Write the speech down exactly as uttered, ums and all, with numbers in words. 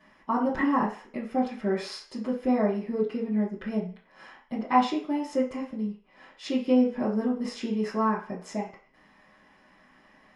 On the path in front of her stood the fairy who had given her the pin, and as she glanced at Tephany she gave a little mischievous laugh and said